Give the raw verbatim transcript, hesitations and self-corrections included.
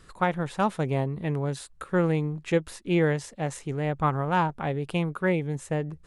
quite herself again, and was curling Jip's ears as he lay upon her lap, I became grave and said,